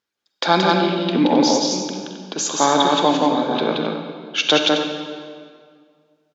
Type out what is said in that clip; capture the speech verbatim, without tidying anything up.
Tanne liegt im Osten des Radevormwalde, Stadt